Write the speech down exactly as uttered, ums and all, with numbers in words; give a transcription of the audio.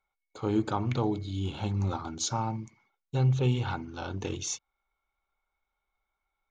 佢感到意興闌珊，因飛行兩地時